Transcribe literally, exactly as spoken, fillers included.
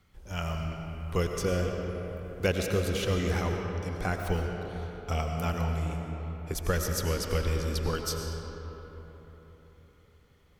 Um, but uh, that just goes to show you how impactful um, not only his presence was, but his, his words.